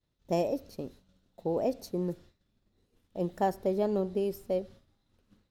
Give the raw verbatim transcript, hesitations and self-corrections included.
Teche, cuechi. En castellano dice